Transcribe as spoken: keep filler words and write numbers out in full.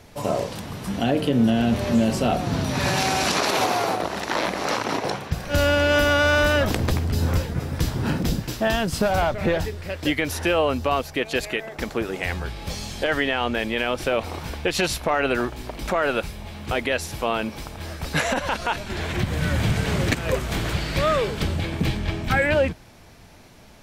Out. I cannot mess up. Hands up, yeah. You can still, in bumps, get just get completely hammered every now and then, you know. So it's just part of the part of the, I guess, fun. I really.